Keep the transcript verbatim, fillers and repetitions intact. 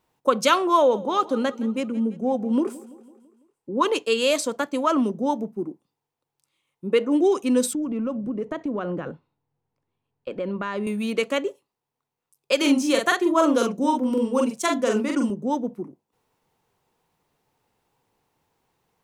ko jangowo goto nati mbeɗu mo goobu murfu woni e yeeso tatiwal mo goobu puru mbeɗu ngu ina suuɗi lobbude tatiwal ngal eɗen mbawi wiide kadi eɗen jiya tatiwal ngal goobu mum woni caggal mbeɗu mo goobu puru